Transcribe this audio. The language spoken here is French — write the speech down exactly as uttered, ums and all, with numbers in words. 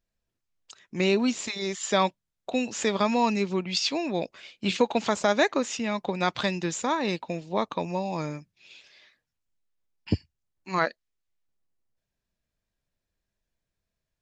Mais oui, c'est c'est en con- c'est vraiment en évolution. Bon, il faut qu'on fasse avec aussi, hein, qu'on apprenne de ça et qu'on voit comment. euh, Ouais,